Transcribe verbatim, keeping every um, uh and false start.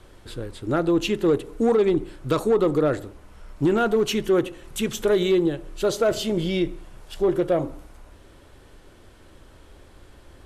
Надо учитывать уровень доходов граждан. Не надо учитывать тип строения, состав семьи, сколько там